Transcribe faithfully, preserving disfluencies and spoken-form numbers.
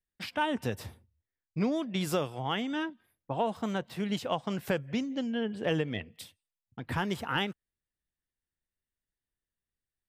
gestaltet. Nun, diese Räume brauchen natürlich auch ein verbindendes Element. Man kann nicht ein